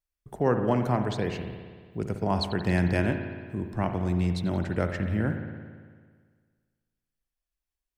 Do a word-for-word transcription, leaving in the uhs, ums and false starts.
record one conversation with the philosopher Dan Dennett, who probably needs no introduction here.